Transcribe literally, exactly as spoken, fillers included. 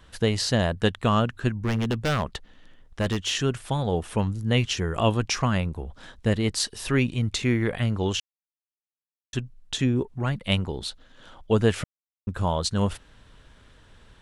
They said that God could bring it about, that it should follow from the nature of a triangle, that its three interior angles should to right angles, or that from cause no effect.